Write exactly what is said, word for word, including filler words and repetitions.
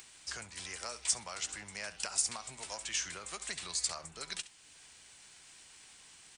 Können die Lehrer zum Beispiel mehr das machen, worauf die Schüler wirklich Lust haben? Birgit?